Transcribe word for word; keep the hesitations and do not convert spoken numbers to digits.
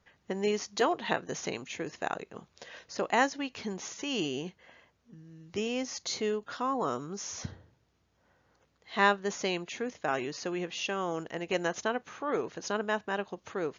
and these don't have the same truth value. So as we can see, these two columns have the same truth value. So we have shown, and again, that's not a proof, it's not a mathematical proof,